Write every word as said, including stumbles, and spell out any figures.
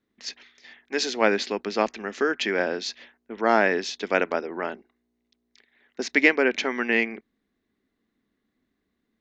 This is why the slope is often referred to as the rise divided by the run. Let's begin by determining